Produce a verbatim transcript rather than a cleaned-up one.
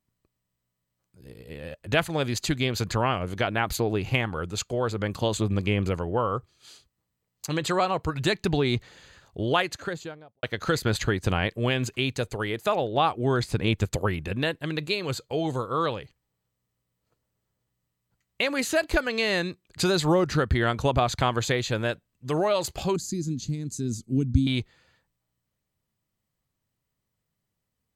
definitely these two games in Toronto have gotten absolutely hammered. The scores have been closer than the games ever were. I mean, Toronto predictably lights Chris Young up like a Christmas tree tonight, wins eight to three. It felt a lot worse than eight to three, didn't it? I mean, the game was over early. And we said coming in to this road trip here on Clubhouse Conversation that the Royals' postseason chances would be